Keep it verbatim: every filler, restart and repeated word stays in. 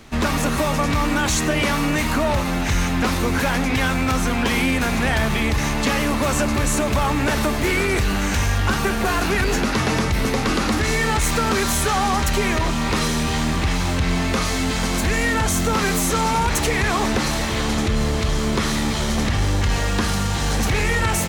Там заховано наш таємний код, там кохання на землі, на небі. Я його записував не тобі, а тепер він твій на сто відсотків, твій на сто відсотків.